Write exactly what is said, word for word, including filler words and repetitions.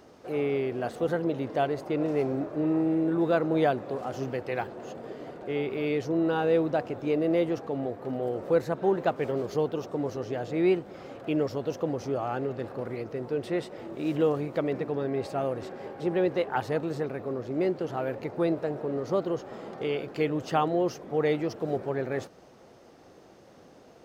Eh, las fuerzas militares tienen en un lugar muy alto a sus veteranos. Eh, es una deuda que tienen ellos como, como fuerza pública, pero nosotros como sociedad civil y nosotros como ciudadanos del corriente, entonces, y lógicamente como administradores. Simplemente hacerles el reconocimiento, saber que cuentan con nosotros, eh, que luchamos por ellos como por el resto.